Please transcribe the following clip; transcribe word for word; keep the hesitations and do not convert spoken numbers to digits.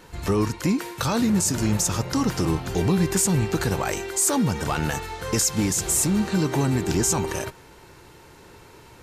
ප්‍රවෘත්ති කාලීන සිදුවීම් සහ තොරතුරු ඔබ වෙත සමීප කරවයි. සම්බන්ධ වන්න එස් බී එස් සිංහල ගුවන්විදුලිය සමග.